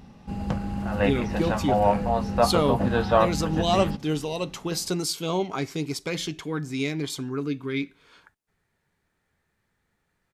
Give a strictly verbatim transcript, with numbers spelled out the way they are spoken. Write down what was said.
you know, guilty of that. So there's a lot of there's a lot of twists in this film. I think, especially towards the end, there's some really great